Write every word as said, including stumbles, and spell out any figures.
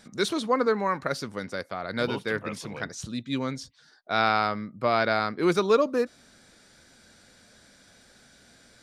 This was one of their more impressive wins, I thought. I know Most that there have been some wins. kind of sleepy ones, um, but um, it was a little bit